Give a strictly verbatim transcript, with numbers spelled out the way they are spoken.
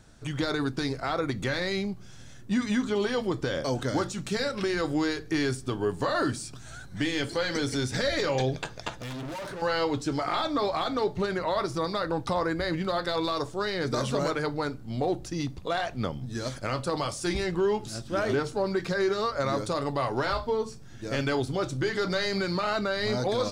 You got everything out of the game. You you can live with that. Okay. What you can't live with is the reverse. Being famous as hell and you're walking around with your. I know I know plenty of artists, and I'm not gonna call their names. You know, I got a lot of friends. That's I'm talking right. about that have went multi-platinum. Yeah. And I'm talking about singing groups. That's right. That's from Decatur, and yeah. I'm talking about rappers. Yeah. And there was much bigger name than my name. My or